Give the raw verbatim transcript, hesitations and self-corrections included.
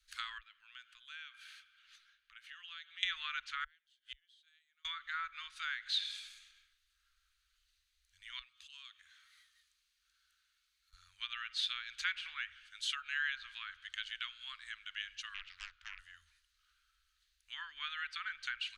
power that we're meant to live. But if you're like me, a lot of times, you say, you know what, God, no thanks. And you unplug. Uh, whether it's uh, intentionally in certain areas of life because you don't want him to be in charge of that part of you. Or whether it's unintentionally.